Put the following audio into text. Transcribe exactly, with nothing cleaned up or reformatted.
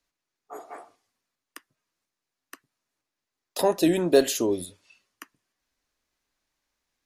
Trente et une belles choses.